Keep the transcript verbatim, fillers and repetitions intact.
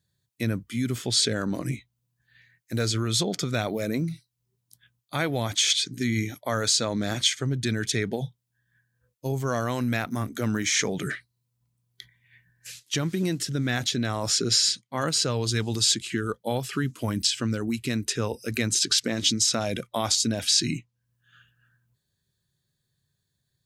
in a beautiful ceremony. And as a result of that wedding, I watched the R S L match from a dinner table over our own Matt Montgomery's shoulder. Jumping into the match analysis, R S L was able to secure all three points from their weekend tilt against expansion side Austin F C.